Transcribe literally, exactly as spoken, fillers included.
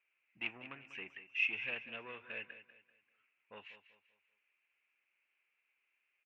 The woman said she had never heard of